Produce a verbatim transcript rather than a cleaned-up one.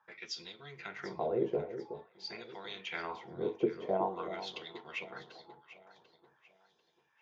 It's a neighboring country. It's Malaysia. Singaporean channels removed due to full logo stream commercial breaks.